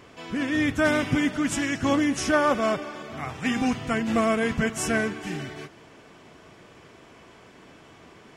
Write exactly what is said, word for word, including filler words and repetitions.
I tempi in cui si cominciava a ributta in mare i pezzenti,